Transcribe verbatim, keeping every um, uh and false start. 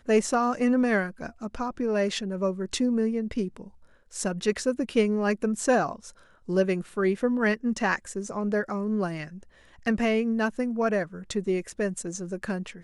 They saw in America a population of over two million people, subjects of the king like themselves, living free from rent and taxes on their own land, and paying nothing whatever to the expenses of the country.